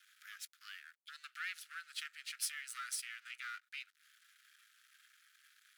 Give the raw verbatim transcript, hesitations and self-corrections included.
Fast player. And the Braves were in the championship series last year, and they got beat.